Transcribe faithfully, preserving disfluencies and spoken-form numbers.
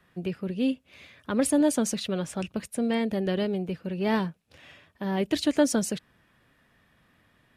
Мэндийг хүргэе. Амар санаа сонсогч манаас холбогдсон байна. Танд орой мэндийг хүргье. А эдгэр чулуун сонсогч